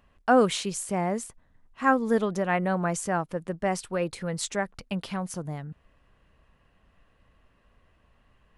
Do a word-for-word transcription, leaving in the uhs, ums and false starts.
"Oh," she says, "how little did I know myself of the best way to instruct and counsel them."